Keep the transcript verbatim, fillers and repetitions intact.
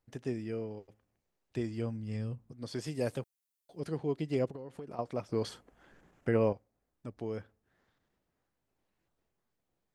¿Te, te dio, te dio miedo? No sé si ya este otro juego que llegué a probar fue el Outlast dos, pero no pude.